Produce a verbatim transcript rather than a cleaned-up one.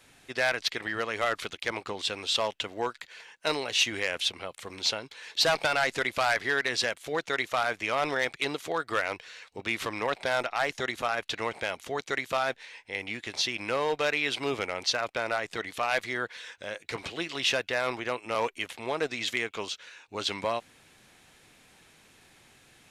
that it's going to be really hard for the chemicals and the salt to work unless you have some help from the sun. Southbound I thirty-five, here it is at four thirty-five. The on-ramp in the foreground will be from northbound I thirty-five to northbound four thirty-five, and you can see nobody is moving on southbound I thirty-five here, uh, completely shut down. We don't know if one of these vehicles was involved.